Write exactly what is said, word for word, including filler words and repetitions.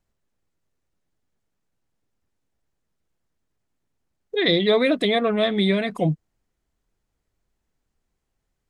Sí, yo hubiera tenido los nueve millones con...